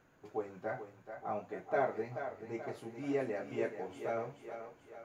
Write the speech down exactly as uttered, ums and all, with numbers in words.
cuenta, aunque tarde, de que su guía le había costado